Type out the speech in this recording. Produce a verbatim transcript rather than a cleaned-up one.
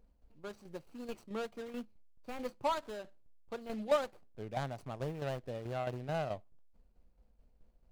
versus the Phoenix Mercury. Candace Parker putting in work. Threw down, that's my lady right there. You already know.